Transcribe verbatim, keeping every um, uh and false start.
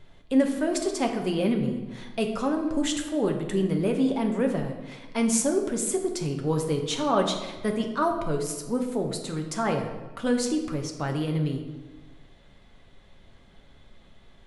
In the first attack of the enemy, a column pushed forward between the levee and river, and so precipitate was their charge that the outposts were forced to retire, closely pressed by the enemy.